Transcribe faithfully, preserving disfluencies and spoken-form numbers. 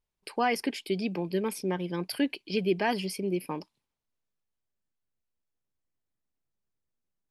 Toi, est-ce que tu te dis, bon, demain, s'il m'arrive un truc, j'ai des bases, je sais me défendre.